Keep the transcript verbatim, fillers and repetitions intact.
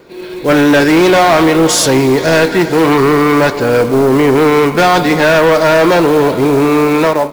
والذين عملوا السيئات ثم تابوا من بعدها وآمنوا إن رب